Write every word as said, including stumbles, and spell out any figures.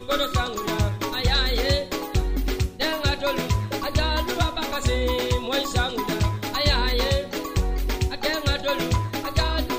Godo sanguna ayaye denga tolu ajalu abakasi moy sanguna ayaye adenga tolu ajalu